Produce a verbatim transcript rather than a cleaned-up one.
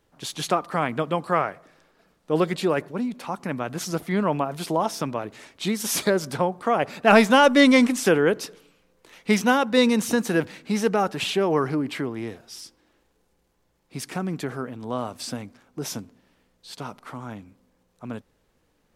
Just, just stop crying. Don't, don't cry. They'll look at you like, what are you talking about? This is a funeral. I've just lost somebody. Jesus says, don't cry. Now, he's not being inconsiderate. He's not being insensitive. He's about to show her who he truly is. He's coming to her in love, saying, listen, stop crying. I'm going to